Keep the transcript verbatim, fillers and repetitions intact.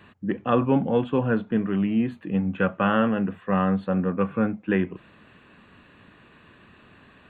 The album also has been released in Japan and France under different labels.